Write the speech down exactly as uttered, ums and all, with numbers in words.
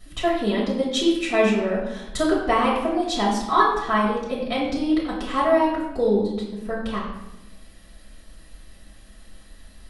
Her hand, the chief treasurer took a bag from the chest, untied it, and emptied a cataract of gold into the fur cap.